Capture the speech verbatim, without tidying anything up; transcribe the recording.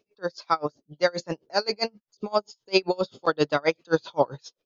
director's house, there is an elegant small stables for the director's horse.